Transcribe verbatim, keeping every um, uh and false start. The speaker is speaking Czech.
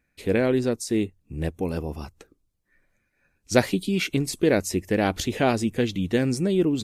k realizaci nepolevovat. Zachytíš inspiraci, která přichází každý den z nejrůznějších